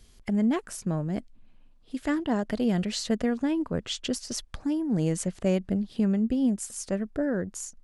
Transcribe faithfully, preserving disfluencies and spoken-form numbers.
And the next moment, he found out that he understood their language just as plainly as if they had been human beings instead of birds.